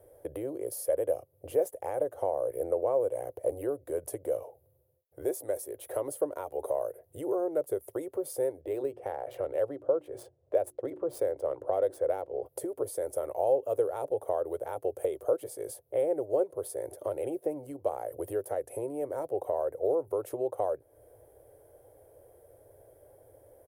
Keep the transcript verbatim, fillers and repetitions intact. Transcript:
To do is set it up. Just add a card in the Wallet app and you're good to go. This message comes from Apple Card. You earn up to three percent daily cash on every purchase. That's three percent on products at Apple, two percent on all other Apple Card with Apple Pay purchases, and one percent on anything you buy with your titanium Apple Card or virtual card.